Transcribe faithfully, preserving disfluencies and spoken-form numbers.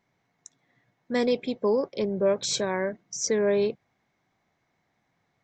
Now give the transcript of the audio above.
Many people in Berkshire, Surrey.